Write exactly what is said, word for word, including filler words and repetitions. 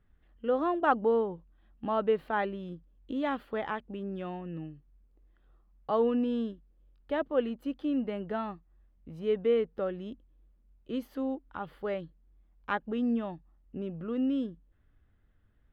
Lohong gbagbo maube fali iyafue akpinyonu. Ouni kepolitiki ndengan viebe toli isu afue akpinyo ni bluni